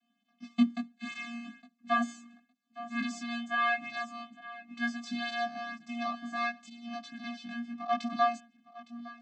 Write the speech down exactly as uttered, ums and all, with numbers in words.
Was, was würdest du denn sagen? Also, du hast jetzt viele Dinge auch gesagt, die natürlich Vibrato leisten.